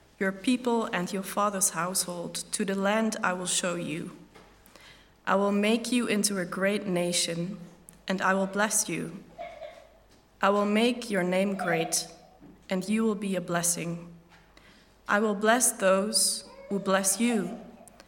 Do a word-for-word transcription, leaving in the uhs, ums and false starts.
your people and your father's household, to the land I will show you. I will make you into a great nation, and I will bless you. I will make your name great, and you will be a blessing. I will bless those who bless you,